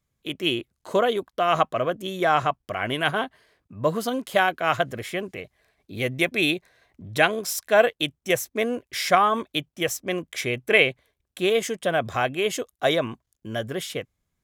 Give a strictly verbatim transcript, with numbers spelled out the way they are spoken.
इति खुरयुक्ताः पर्वतीयाः प्राणिनः बहुसङ्ख्याकाः दृश्यन्ते, यद्यपि ज़ङ्ग्स्कर् इत्यस्मिन् शाम् इत्यस्मिन् क्षेत्रे केषुचन भागेषु अयं न दृश्यते।